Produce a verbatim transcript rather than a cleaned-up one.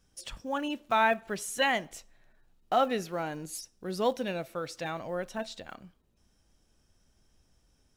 twenty-five percent of his runs resulted in a first down or a touchdown.